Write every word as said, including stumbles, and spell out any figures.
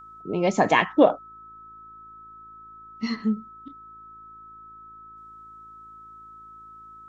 那个小夹克。